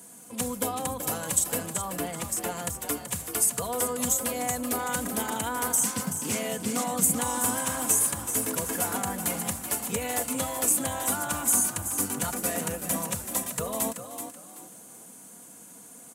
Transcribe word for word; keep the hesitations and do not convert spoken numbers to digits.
budować ten domek z kart, skoro już nie ma nas. Jedno z nas, kochanie, jedno z nas.